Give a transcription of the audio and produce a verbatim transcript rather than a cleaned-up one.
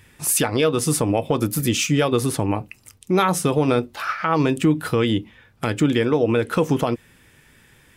想要的是什么，或者自己需要的是什么，那时候呢他们就可以、呃、就联络我们的客服团，